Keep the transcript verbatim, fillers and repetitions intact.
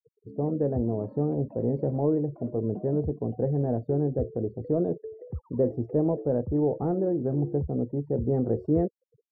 son de la innovación en experiencias móviles, comprometiéndose con tres generaciones de actualizaciones del sistema operativo Android. Vemos que esta noticia es bien reciente,